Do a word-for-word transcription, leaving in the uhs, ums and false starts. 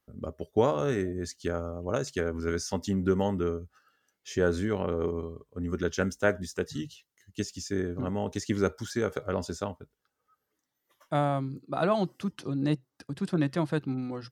bah, pourquoi? Et est-ce qu'il y a, voilà, est-ce qu'il y a, vous avez senti une demande chez Azure euh, au niveau de la Jamstack, du statique? Qu'est-ce qui s'est vraiment, qu'est-ce qui vous a poussé à, faire, à lancer ça en fait? Euh, bah alors, en toute, honnête, en toute honnêteté, en fait, moi, je